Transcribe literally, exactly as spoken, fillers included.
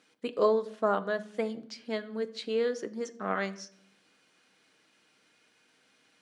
The old farmer thanked him with tears in his eyes.